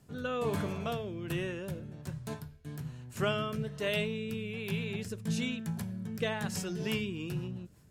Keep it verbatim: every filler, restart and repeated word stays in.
Locomotive from the days of cheap gasoline.